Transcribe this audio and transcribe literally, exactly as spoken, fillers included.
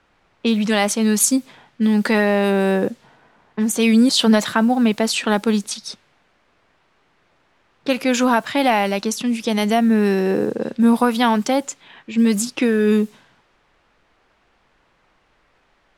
et lui dans la sienne aussi. Donc euh, on s'est unis sur notre amour, mais pas sur la politique. Quelques jours après, la, la question du Canada me, me revient en tête. Je me dis que